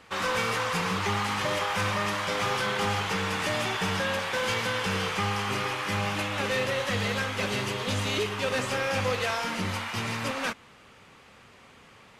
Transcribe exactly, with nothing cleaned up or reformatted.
Delante del municipio de Saboya.